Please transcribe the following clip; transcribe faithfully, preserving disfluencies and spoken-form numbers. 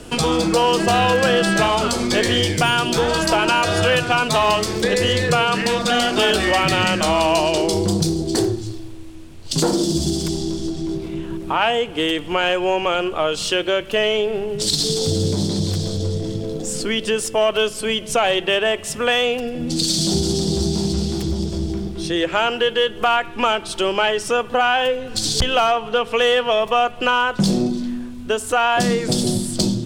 Bamboo grows always strong. The big bamboo stand up straight and tall. The big bamboo pleases one and all. I gave my woman a sugar cane. Sweet is for the sweets, I did explain. She handed it back much to my surprise. She loved the flavor but not the size.